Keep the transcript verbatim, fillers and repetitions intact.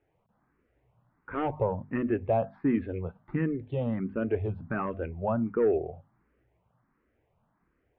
Capo ended that season with ten games under his belt and one goal.